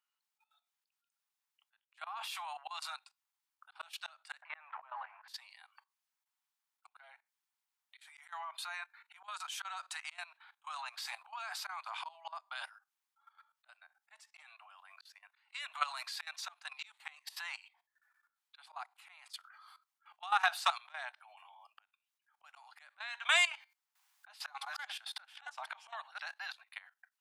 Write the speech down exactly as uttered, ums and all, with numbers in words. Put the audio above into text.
Joshua wasn't hushed up to indwelling sin. Okay? You hear what I'm saying? He wasn't shut up to indwelling sin. Boy, that sounds a whole lot better, doesn't it? It's indwelling sin. Indwelling sin, something you can't see, just like cancer. Well, I have something bad going on, but well, don't look at bad to me. That sounds precious. That's like a harlot, that Disney character.